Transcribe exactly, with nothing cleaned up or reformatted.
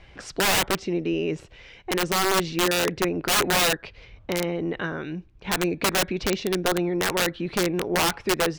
explore opportunities. And as long as you're doing great work and um, having a good reputation and building your network, you can walk through those